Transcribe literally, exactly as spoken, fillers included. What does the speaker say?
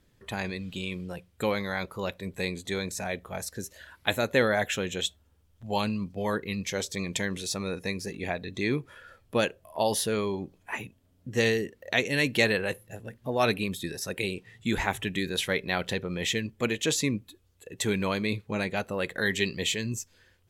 time in game, like going around collecting things, doing side quests, because I thought they were actually just one more interesting in terms of some of the things that you had to do, but also I the I and I get it. I, I like a lot of games do this, like a you have to do this right now type of mission, but it just seemed to annoy me when I got the like urgent missions